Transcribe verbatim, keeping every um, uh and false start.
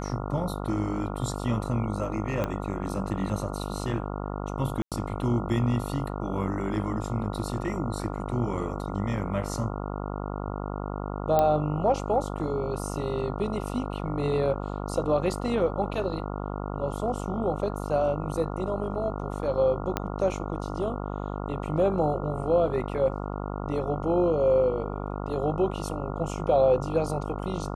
tu penses de tout ce qui est en train de nous arriver avec euh, les intelligences artificielles? Tu penses que c'est plutôt bénéfique pour euh, le- l'évolution de notre société ou c'est plutôt, euh, entre guillemets, euh, malsain? Bah, moi, je pense que c'est bénéfique, mais euh, ça doit rester euh, encadré. Dans le sens où, en fait, ça nous aide énormément pour faire euh, beaucoup de tâches au quotidien. Et puis même, on, on voit avec euh, des robots, euh, des robots qui sont conçus par euh, diverses entreprises